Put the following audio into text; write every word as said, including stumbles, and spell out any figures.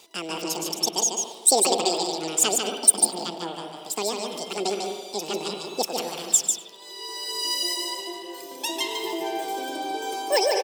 amb els conceptes, sí, també també una savi, aquesta història, en fi, parlant d'ell és un gran poder i escoltar-lo a vegades.